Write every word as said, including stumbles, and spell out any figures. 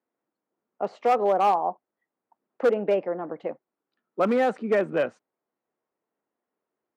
a struggle at all, putting Baker number two. Let me ask you guys this.